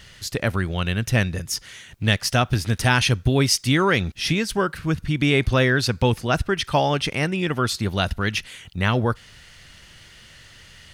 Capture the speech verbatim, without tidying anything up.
to everyone in attendance. Next up is Natasha Boyce Deering. She has worked with P B A players at both Lethbridge College and the University of Lethbridge, now working